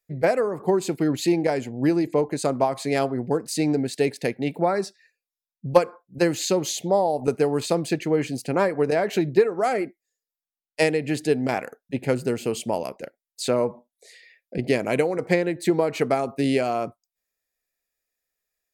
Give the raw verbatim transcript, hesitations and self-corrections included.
better, of course, if we were seeing guys really focus on boxing out. We weren't seeing the mistakes technique-wise, but they're so small that there were some situations tonight where they actually did it right, and it just didn't matter because they're so small out there. So, again, I don't want to panic too much about the uh,